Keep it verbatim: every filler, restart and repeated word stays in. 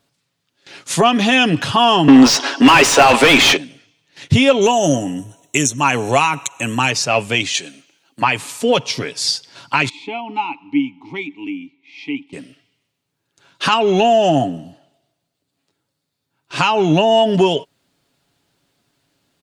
From him comes my salvation. He alone is my rock and my salvation, my fortress. I shall not be greatly shaken. How long, how long will